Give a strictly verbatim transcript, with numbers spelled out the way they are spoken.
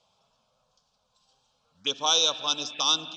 दिफाए अफगानिस्तान की